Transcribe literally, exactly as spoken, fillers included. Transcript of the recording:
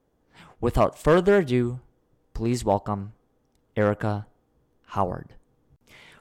Without further ado, please welcome Erica Howard.